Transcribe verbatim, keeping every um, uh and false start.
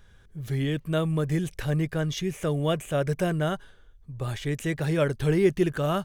व्हिएतनाममधील स्थानिकांशी संवाद साधताना भाषेचे काही अडथळे येतील का?